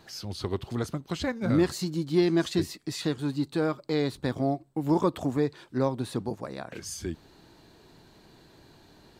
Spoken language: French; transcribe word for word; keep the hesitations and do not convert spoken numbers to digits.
On se retrouve la semaine prochaine. Merci Didier, merci C'est... chers auditeurs et espérons vous retrouver lors de ce beau voyage. C'est...